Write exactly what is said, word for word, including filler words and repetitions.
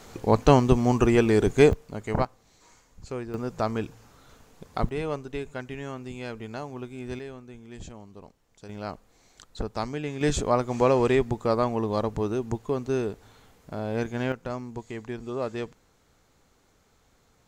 மொத்தம் வந்து மூன்று இயல் இருக்குது. ஓகேவா? ஸோ இது வந்து தமிழ். அப்படியே வந்துட்டு கண்டினியூ வந்தீங்க அப்படின்னா உங்களுக்கு இதிலே வந்து இங்கிலீஷும் வந்துடும். சரிங்களா? ஸோ தமிழ் இங்கிலீஷ் வழக்கம் போல் ஒரே புக்காக தான் உங்களுக்கு வரப்போகுது. புக்கு வந்து ஏற்கனவே டேர்ம் புக் எப்படி இருந்ததோ அதே